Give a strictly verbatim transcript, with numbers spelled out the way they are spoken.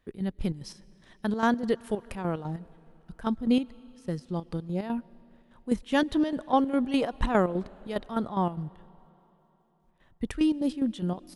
in a pinnace and landed at Fort Caroline, accompanied, says Laudonnière, with gentlemen honourably apparelled yet unarmed. Between the Huguenots